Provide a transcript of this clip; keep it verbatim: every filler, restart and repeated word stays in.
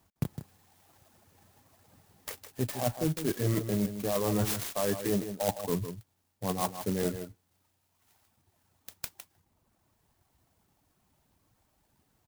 It happened to him in Galena Society in Auckland one afternoon.